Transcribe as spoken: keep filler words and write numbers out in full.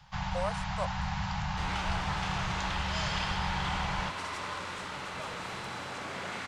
Fourth book.